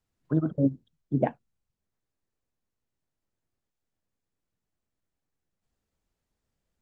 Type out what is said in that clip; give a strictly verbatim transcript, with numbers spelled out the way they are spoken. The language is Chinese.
不用太一点。